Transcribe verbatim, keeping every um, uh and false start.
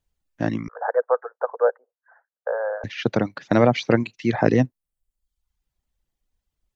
يعني من الحاجات برضو اللي بتاخد وقتي آه، الشطرنج، فانا بلعب شطرنج كتير حاليا.